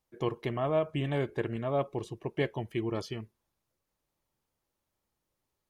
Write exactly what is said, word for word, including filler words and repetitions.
Torquemada viene determinada por su propia configuración.